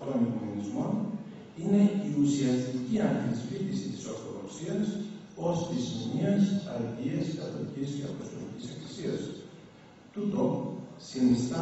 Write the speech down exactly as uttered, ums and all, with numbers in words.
των οικονομισμών είναι η ουσιαστική αμφισβήτηση της Ορθοδοξίας ως της μίας αρκείας καθολικής και αποστολικής εκκλησίας. Τούτο συνιστά